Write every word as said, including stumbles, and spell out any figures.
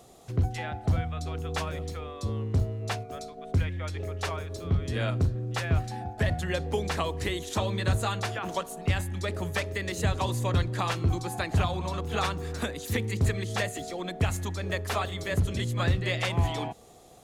Ja, yeah, zwölfer sollte reichen, denn du bist lächerlich und scheiße, yeah, yeah. Battle-Rap Bunker, okay, ich schau mir das an ja. Und rotz den ersten Wacko weg, den ich herausfordern kann. Du bist ein Clown ohne Plan, ich fick dich ziemlich lässig. Ohne Gastdruck in der Quali wärst du nicht mal in der Envy. Und